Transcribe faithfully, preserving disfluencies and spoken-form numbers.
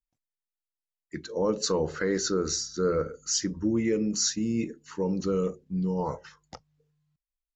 It also faces the Sibuyan Sea from the north.